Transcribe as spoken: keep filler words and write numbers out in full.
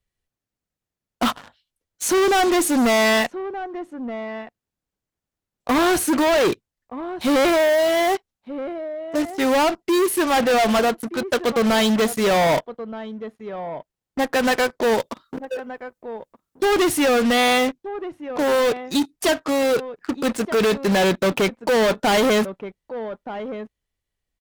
あ、そうなんですね。そうなんですね。ああ、すごい。ああ、へえ。へえ。私、ワンピースまではまだ作ったことないんですよ。ことないんですよ。なかなかこう、なかなかこう、そうですよね。そうですよね。こう、一着服作るってなると結構大変。結構大変。